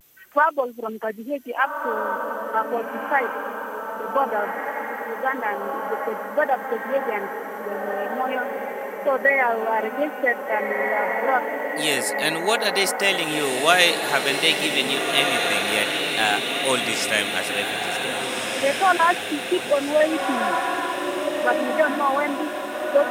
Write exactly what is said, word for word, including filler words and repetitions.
trouble from Kadiheti up to uh, forty-five, the border of Uganda and the border of Kadiheti and uh, Moyo. So they are registered and we are brought. Yes, and what are they telling you? Why haven't they given you anything yet uh, all this time as refugees? They told us to keep on waiting, but we don't know when this